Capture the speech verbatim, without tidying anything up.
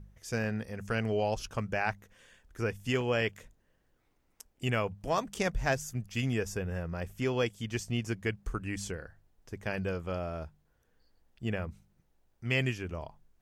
Jackson and Fran Walsh come back, because I feel like, you know, Blomkamp has some genius in him. I feel like he just needs a good producer to kind of, uh, you know, manage it all.